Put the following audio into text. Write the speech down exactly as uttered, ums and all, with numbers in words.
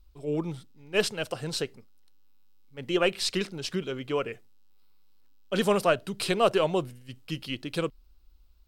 ruten næsten efter hensigten. Men det var ikke skiltenes skyld, at vi gjorde det. Og lige for at understrege, du kender det område, vi gik i. Det kender